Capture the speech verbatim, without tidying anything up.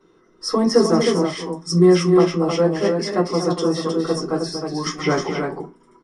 Słońce zaszło, zmierzło na rzekę i światła zaczęły się ukazywać wzdłuż brzegu.